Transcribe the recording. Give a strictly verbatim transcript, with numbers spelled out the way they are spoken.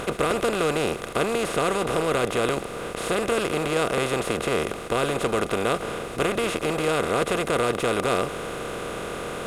ప్రాంతంలోని అన్ని సార్వభౌమ రాజ్యాలు సెంట్రల్ ఇండియా ఏజెన్సీచే పాలించబడుతున్న బ్రిటిష్ ఇండియా రాచరిక రాజ్యాలుగా